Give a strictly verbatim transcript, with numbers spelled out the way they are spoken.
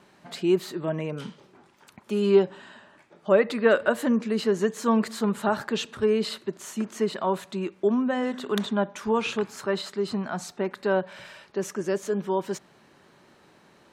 Tews übernehmen. Die heutige öffentliche Sitzung zum Fachgespräch bezieht sich auf die umwelt- und naturschutzrechtlichen Aspekte des Gesetzentwurfs